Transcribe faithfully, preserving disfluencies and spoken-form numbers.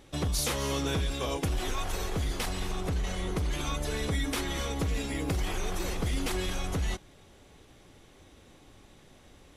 So let it go.